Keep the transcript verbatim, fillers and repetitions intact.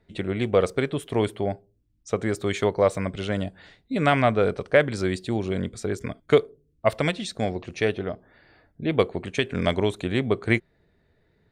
либо распределить устройству соответствующего класса напряжения. И нам надо этот кабель завести уже непосредственно к автоматическому выключателю, либо к выключателю нагрузки, либо к